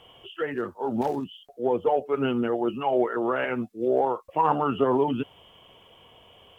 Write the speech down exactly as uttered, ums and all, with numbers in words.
Strait of Hormuz was open and there was no Iran war. Farmers are losing